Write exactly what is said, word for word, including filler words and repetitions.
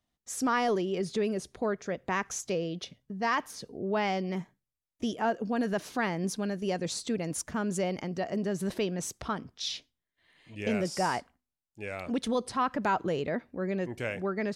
Smiley is doing his portrait backstage, that's when the uh, one of the friends, one of the other students comes in and, do, and does the famous punch yes. in the gut. Yeah. Which we'll talk about later. We're going to okay. we're going to